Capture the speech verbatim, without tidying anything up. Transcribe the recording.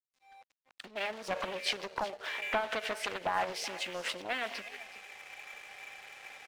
menos acometido com tanta facilidade assim, de movimento,